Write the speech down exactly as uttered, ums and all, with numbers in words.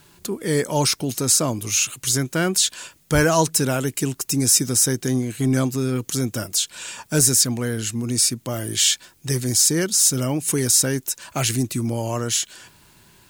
é a auscultação dos representantes para alterar aquilo que tinha sido aceito em reunião de representantes. As assembleias municipais devem ser, serão, foi aceito às vinte e uma horas